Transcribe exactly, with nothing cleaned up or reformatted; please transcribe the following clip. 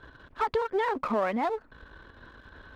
I don't know, Coronel.